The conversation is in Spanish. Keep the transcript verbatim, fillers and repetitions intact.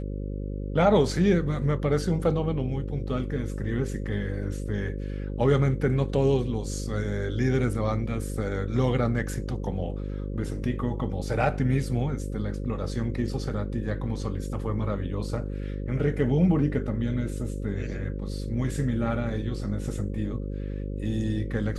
Claro, sí, me me parece un fenómeno muy puntual que describes y que este, obviamente no todos los eh, líderes de bandas eh, logran éxito como Vicentico, como Cerati mismo. Este, la exploración que hizo Cerati ya como solista fue maravillosa. Enrique Bunbury, que también es este, pues, muy similar a ellos en ese sentido, y que la